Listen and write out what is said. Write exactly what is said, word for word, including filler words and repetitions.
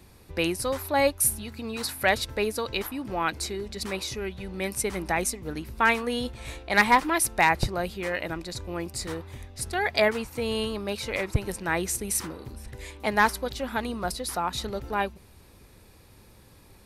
basil flakes. You can use fresh basil if you want to. Just make sure you mince it and dice it really finely. And I have my spatula here, and I'm just going to stir everything and make sure everything is nicely smooth. And that's what your honey mustard sauce should look like.